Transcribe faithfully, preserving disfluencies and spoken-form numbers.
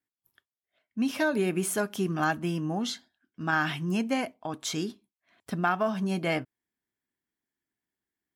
Michal je vysoký mladý muž, má hnedé oči, tmavo hnedé.